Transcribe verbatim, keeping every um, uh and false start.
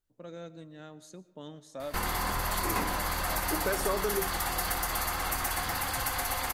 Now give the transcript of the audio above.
para ganhar o seu pão, sabe? O pessoal do